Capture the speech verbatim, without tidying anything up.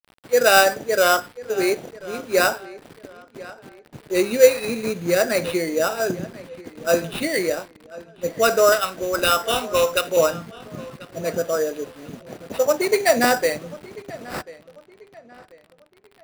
Iran, Iraq, Kuwait, Libya, U A E, Libya, Nigeria, Algeria, Ecuador, Angola, Congo, Gabon, and Equatorial Guinea. So kung titignan natin,